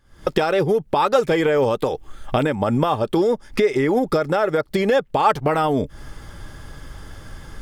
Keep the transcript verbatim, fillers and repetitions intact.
ત્યારે હું પાગલ થઈ રહ્યો હતો અને મનમાં હતું કે એવું કરનાર વ્યક્તિને પાઠ ભણાવું.